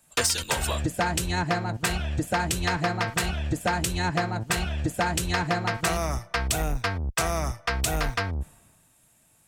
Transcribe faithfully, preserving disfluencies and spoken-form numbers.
essa é nova. De sarrinha ela vem, de sarrinha ela vem, de sarrinha ela vem, de sarrinha ela vem. Ah, ah, ah, ah.